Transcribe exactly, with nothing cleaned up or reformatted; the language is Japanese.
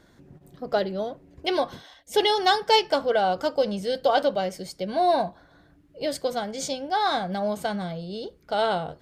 わかるよ。でも、それを何回かほら、過去にずっとアドバイスしても、よしこさん自身が直さないか、